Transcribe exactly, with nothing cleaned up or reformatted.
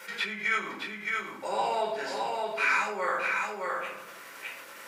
To you, to you, all this, all power, power.